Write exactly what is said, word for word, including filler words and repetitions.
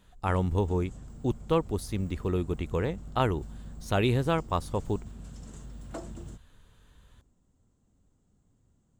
আৰম্ভ হৈ উত্তৰ-পশ্চিম দিশলৈ গতি কৰে আৰু চাৰি হাজাৰ পাঁচশ ফুট